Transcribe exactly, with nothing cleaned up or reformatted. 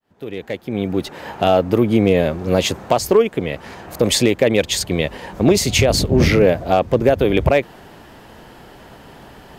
Какими-нибудь а, другими, значит, постройками, в том числе и коммерческими, мы сейчас уже а, подготовили проект.